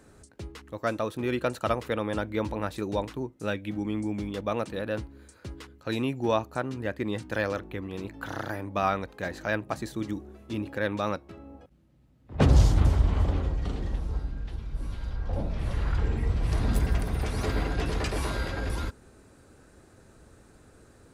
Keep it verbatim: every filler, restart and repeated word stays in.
Kalau kalian tahu sendiri kan sekarang fenomena game penghasil uang tuh lagi booming-boomingnya banget ya. Dan kali ini gue akan liatin ya trailer gamenya. Ini keren banget guys, kalian pasti setuju, ini keren banget.